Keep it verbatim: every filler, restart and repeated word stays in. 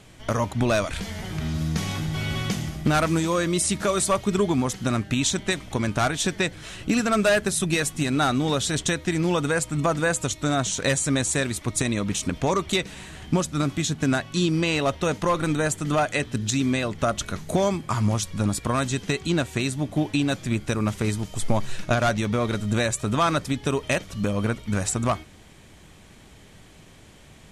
Rock Bulevar. Naravno i u ovoj emisiji kao i svakoj drugoj možete da nam pišete, komentarišete ili da nam dajete sugestije na nula šest četiri nula dvesta dva dvesta, što je naš es em es servis po ceni obične poruke. Možete da nam pišete na e-mail, a to je program dvesta dva at gmail dot com, a možete da nas pronađete i na Facebooku i na Twitteru. Na Facebooku smo Radio Beograd dvesta dva, na Twitteru at Beograd dvesta dva.